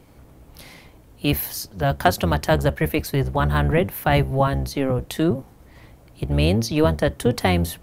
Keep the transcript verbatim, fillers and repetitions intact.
If the customer tags a prefix with one hundred five one zero two, it means you want a two times